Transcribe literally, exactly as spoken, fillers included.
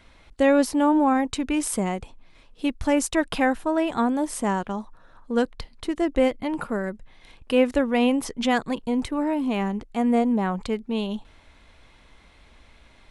There was no more to be said. He placed her carefully on the saddle, looked to the bit and curb, gave the reins gently into her hand, and then mounted me.